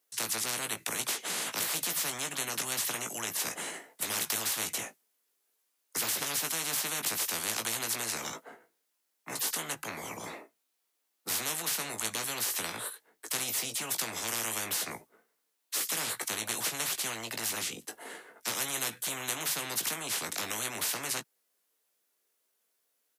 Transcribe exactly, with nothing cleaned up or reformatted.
ve zahrady pryč a chytit se někde na druhé straně ulice, v Martyho světě. Zasměl se té děsivé představě, aby hned zmizela. Moc to nepomohlo. Znovu se mu vybavil strach, který cítil v tom hororovém snu. Strach, který by už nechtěl nikdy zažít. A ani nad tím nemusel moc přemýšlet a nohy mu sami za...